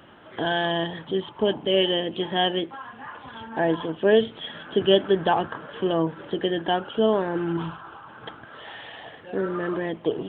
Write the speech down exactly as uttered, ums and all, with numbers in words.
uh, just put there to just have it. Alright, so first, to get the dock flow, to get the dock flow, um, I remember, I think